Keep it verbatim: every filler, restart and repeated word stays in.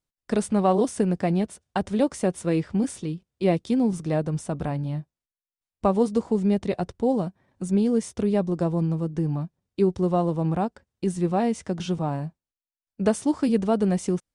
Красноволосый, наконец, отвлекся от своих мыслей и окинул взглядом собрание. По воздуху в метре от пола змеилась струя благовонного дыма и уплывала во мрак, извиваясь как живая. До слуха едва доносился